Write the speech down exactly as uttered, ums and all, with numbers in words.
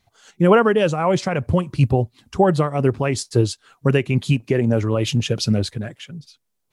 you know, whatever it is, I always try to point people towards our other places where they can keep getting those relationships and those connections.